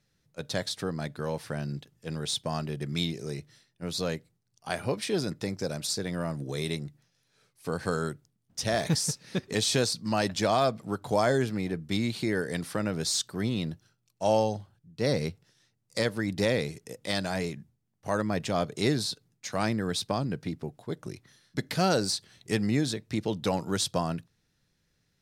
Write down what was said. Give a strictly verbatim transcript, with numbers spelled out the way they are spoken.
a text from my girlfriend and responded immediately. And it was like, I hope she doesn't think that I'm sitting around waiting for her text. It's just my job requires me to be here in front of a screen all day, every day. And I, part of my job is trying to respond to people quickly, because in music, people don't respond.